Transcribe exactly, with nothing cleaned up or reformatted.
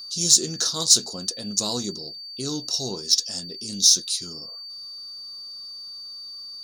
He is inconsequent and voluble, ill-poised and insecure.